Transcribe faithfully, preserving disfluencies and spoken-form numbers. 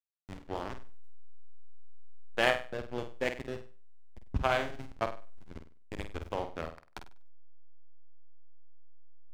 want that level of decadence entirely up to the cynic assaulter.